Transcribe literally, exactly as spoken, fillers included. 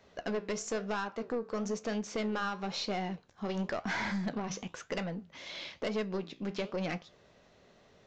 vypisovat, jakou konzistenci má vaše hovínko, váš exkrement. Takže buď, buď jako nějaký